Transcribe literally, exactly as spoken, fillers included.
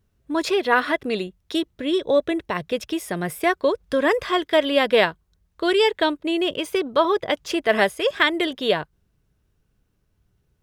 मुझे राहत मिली कि प्री ओपेंड पैकेज की समस्या को तुरंत हल कर लिया गया। कूरियर कंपनी ने इसे बहुत अच्छी तरह से हैंडल किया।